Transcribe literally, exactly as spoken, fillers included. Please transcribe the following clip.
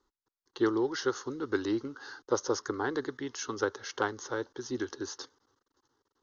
Geologische Funde belegen, dass das Gemeindegebiet schon seit der Steinzeit besiedelt ist.